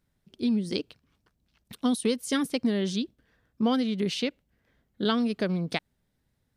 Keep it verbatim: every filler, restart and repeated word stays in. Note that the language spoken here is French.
et musique. Ensuite, sciences, technologies, monde et leadership, langue et communication.